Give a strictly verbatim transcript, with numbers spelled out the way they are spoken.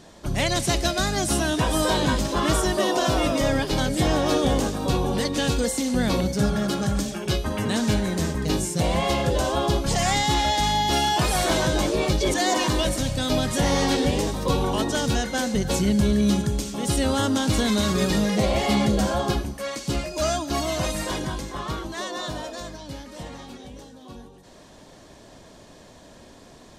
And I say, come on, some boy. Listen, me, baby, you're a hamio. Let me go see me out on the bike. Now, me, I can say, hello. Hey, tell you what's a come on, tell me. What of a baby, Timmy. Me say, what matter, my hello.